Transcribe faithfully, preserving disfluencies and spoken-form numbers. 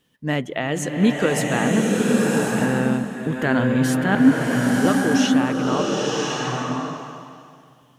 megy ez, miközben ö, utána néztem, lakosságnak